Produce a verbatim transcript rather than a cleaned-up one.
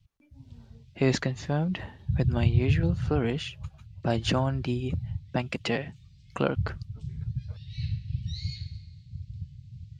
He was confirmed, with my usual flourish, by John D. Banketer, clerk.